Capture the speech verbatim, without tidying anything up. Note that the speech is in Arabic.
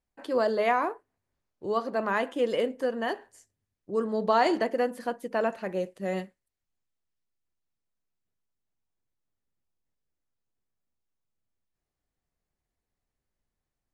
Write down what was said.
معاكي ولاعة، واخدة معاكي الانترنت والموبايل، ده كده انت خدتي ثلاث حاجات. ها؟